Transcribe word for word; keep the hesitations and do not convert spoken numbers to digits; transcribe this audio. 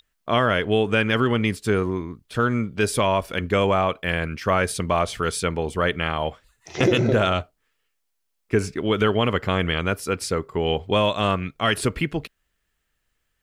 All right. Well, then everyone needs to turn this off and go out and try some Bosphorus symbols right now. And uh, because they're one of a kind, man. That's that's so cool. Well, um, all right. So people